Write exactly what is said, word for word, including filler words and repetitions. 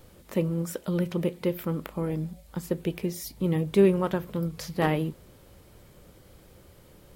things a little bit different for him. I said, because, you know, doing what I've done today